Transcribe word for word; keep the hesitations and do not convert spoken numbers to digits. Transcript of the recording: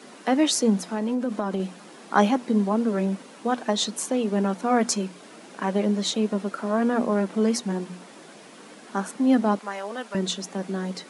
Ever since finding the body, I had been wondering what I should say when authority, either in the shape of a coroner or a policeman, asked me about my own adventures that night.